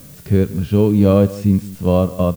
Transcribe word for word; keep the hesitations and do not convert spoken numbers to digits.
hört man schon, ja, jetzt sind es zwar an